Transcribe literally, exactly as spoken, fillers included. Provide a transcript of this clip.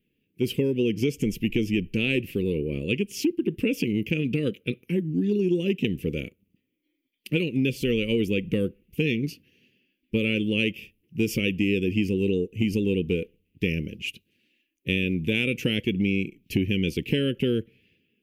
this horrible existence because he had died for a little while. Like, it's super depressing and kind of dark, and I really like him for that. I don't necessarily always like dark things, but I like this idea that he's a little he's a little bit damaged, and that attracted me to him as a character.